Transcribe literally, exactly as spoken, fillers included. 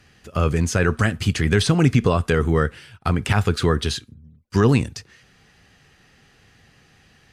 of Insight, or Brant Pitre. There's so many people out there who are, I mean, Catholics who are just brilliant.